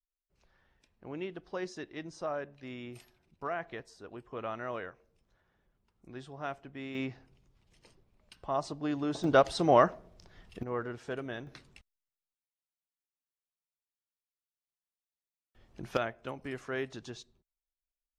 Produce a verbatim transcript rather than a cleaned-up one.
And we need to place it inside the brackets that we put on earlier. And these will have to be possibly loosened up some more in order to fit them in. In fact, don't be afraid to just